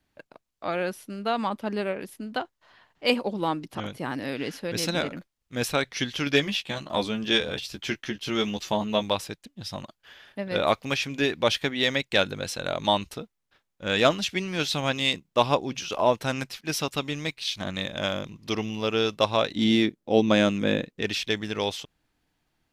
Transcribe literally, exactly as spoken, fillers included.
arasında, mantarlar arasında eh olan bir Evet. tat yani, öyle Mesela söyleyebilirim. mesela kültür demişken az önce işte Türk kültürü ve mutfağından bahsettim ya sana. E, Evet. aklıma şimdi başka bir yemek geldi, mesela mantı. E, yanlış bilmiyorsam hani daha ucuz alternatifle satabilmek için, hani e, durumları daha iyi olmayan ve erişilebilir olsun